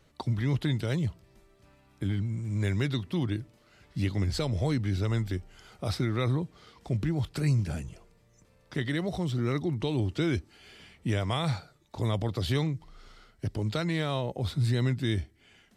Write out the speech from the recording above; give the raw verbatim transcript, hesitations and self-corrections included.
cumplimos treinta años en el, en el mes de octubre, y comenzamos hoy precisamente a celebrarlo. Cumplimos treinta años, que queremos celebrar con todos ustedes, y además con la aportación espontánea o sencillamente